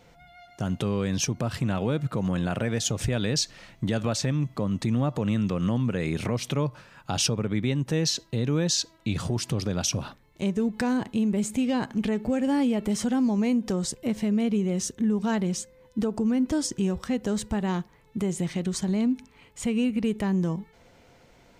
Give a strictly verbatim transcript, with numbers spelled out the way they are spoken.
Tanto en su página web como en las redes sociales, Yad Vashem continúa poniendo nombre y rostro a sobrevivientes, héroes y justos de la Shoah. Educa, investiga, recuerda y atesora momentos, efemérides, lugares, documentos y objetos para, desde Jerusalén, seguir gritando: